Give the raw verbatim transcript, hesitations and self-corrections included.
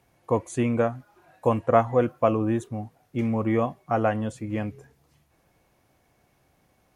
Koxinga contrajo el paludismo y murió al año siguiente.